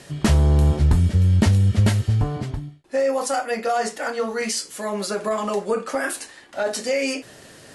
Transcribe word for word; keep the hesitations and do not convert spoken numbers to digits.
Hey, what's happening guys? Daniel Rees from Zebrano Woodcraft. Uh, today